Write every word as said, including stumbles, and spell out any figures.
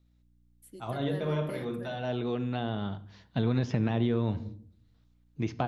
Sí, Ahora yo te voy a totalmente de preguntar acuerdo. alguna, algún escenario dispar.